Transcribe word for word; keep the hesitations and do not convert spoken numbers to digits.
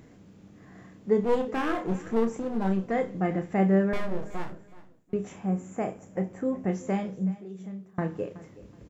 The data is closely monitored by the Federal Reserve, which has set a two percent inflation target.